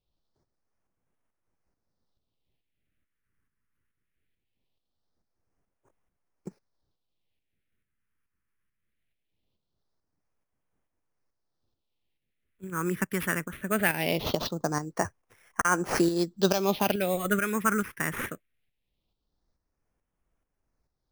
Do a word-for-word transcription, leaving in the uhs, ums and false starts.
No, mi fa piacere questa cosa e sì, assolutamente. Anzi, dovremmo farlo dovremmo farlo spesso.